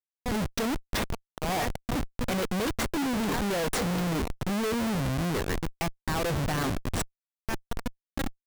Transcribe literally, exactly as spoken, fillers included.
and don't talk at all, and it makes the movie feel to me really weird and out of balance.